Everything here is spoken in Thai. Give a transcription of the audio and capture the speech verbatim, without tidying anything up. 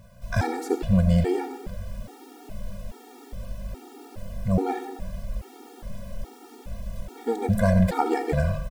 อ่านหนังสือวันนี้หรือยังลงไปคือมันกลายเป็นข่าวใหญ่ไปแล้ว